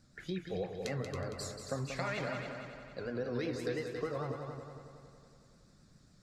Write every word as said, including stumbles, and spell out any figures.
people, immigrants from China and the Middle East that it put on